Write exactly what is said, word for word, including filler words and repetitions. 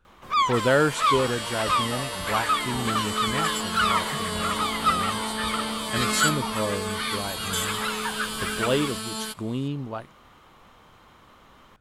For there stood a gigantic black demon with an axe in and a scimitar in his right hand, the blade of which gleamed like